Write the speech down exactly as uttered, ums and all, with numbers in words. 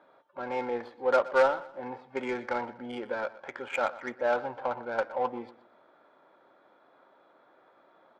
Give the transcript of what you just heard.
My name is What Up Bruh, and this video is going to be about PixelShot three thousand, talking about all these